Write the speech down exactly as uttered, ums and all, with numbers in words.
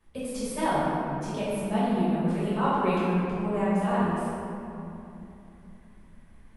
It's to sell, to get some money, you know, for the operator of the poor lamb's eyes.